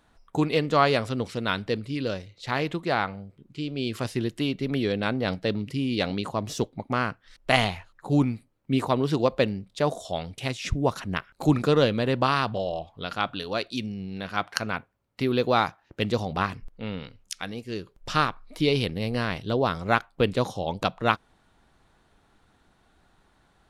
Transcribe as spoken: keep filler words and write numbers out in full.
คุณ enjoy อย่างสนุกสนานเต็มที่เลยใช้ทุกอย่างที่มี facility ที่มีอยู่ในนั้นอย่างเต็มที่อย่างมีความสุขมากๆแต่คุณมีความรู้สึกว่าเป็นเจ้าของแค่ชั่วขณะคุณก็เลยไม่ได้บ้าบอนะครับหรือว่าอินนะครับขนาดที่เรียกว่าเป็นเจ้าของบ้านอืมอันนี้คือภาพที่ให้เห็นง่ายๆระหว่างรักเป็นเจ้าของกับรัก